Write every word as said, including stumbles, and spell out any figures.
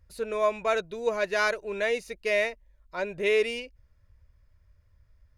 दस नवम्बर दू हजार उन्नैसकेँ, अन्धेरी